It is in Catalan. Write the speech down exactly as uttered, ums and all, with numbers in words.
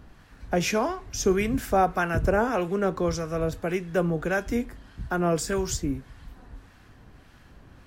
Això sovint fa penetrar alguna cosa de l'esperit democràtic en el seu si.